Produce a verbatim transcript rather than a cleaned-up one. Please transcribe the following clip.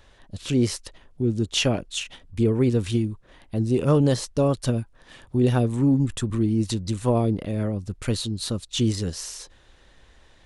At least will the church be rid of you, and the honest daughter will have room to breathe the divine air of the presence of Jesus.